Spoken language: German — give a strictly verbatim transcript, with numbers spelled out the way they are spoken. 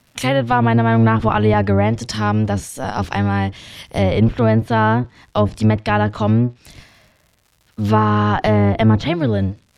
Reddit war meiner Meinung nach, wo alle ja gerantet haben, dass äh, auf einmal äh, Influencer auf die Met Gala kommen, war äh, Emma Chamberlain.